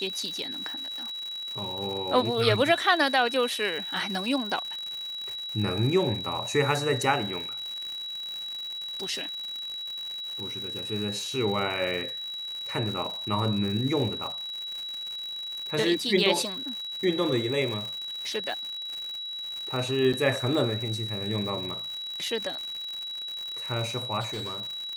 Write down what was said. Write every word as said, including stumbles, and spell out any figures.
也季节能看得到。哦，呃不也不是看得到，就是哎能用到的。能用到，所以它是在家里用的？不是。不是在家，所以在室外看得到，然后能用得到。它是季节性的。运动的一类吗？是的。它是在很冷的天气才能用到的吗？是的。它是滑雪吗？